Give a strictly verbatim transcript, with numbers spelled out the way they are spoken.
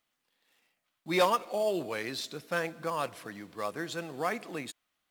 We ought always to thank God for you, brothers, and rightly so.